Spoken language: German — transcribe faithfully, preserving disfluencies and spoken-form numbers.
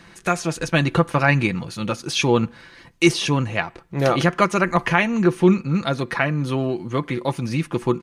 das, was erstmal in die Köpfe reingehen muss. Und das ist schon, ist schon herb. Ja. Ich habe Gott sei Dank noch keinen gefunden, also keinen so wirklich offensiv gefunden,